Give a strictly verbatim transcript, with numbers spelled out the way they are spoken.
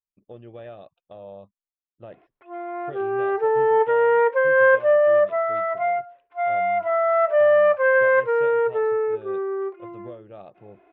on your way up are like pretty nuts. Like people die, like people die doing it frequently. Um, and like there's certain parts of the of the road up, or